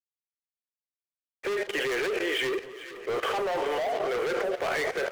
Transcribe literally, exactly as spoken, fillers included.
tel qu'il est rédigé, votre amendement ne répond pas exactement